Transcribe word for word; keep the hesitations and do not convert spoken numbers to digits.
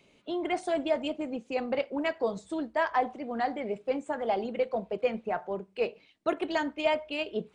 ingresó el día diez de diciembre una consulta al Tribunal de Defensa de la Libre Competencia. ¿Por qué? Porque plantea que, y